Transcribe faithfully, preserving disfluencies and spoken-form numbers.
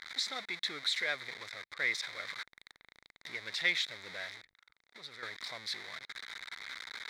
Let us not be too extravagant with our praise, however. The imitation of the bag was a very clumsy one.